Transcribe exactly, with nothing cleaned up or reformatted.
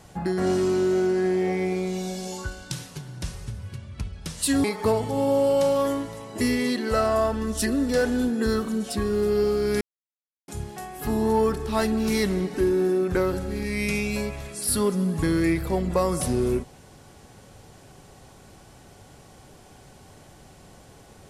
Chú con đi làm chứng nhân nước trời, phút thanh yên từ đây suốt đời không bao giờ